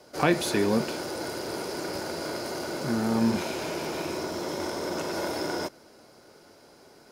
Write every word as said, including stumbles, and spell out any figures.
pipe sealant. Um,